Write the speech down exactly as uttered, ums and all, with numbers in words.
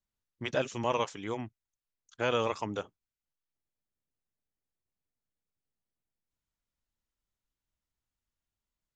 مئة ألف مرة في اليوم. غير الرقم ده.